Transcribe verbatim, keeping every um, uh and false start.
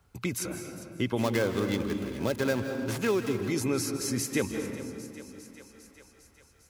Пицца. И помогают другим предпринимателям сделать их бизнес системным.